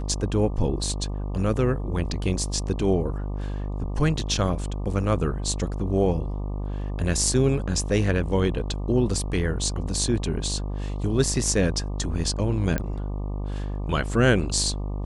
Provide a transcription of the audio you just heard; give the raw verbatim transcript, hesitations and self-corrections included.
the doorpost, another went against the door. The pointed shaft of another struck the wall. And as soon as they had avoided all the spears of the suitors, Ulysses said to his own men, "My friends,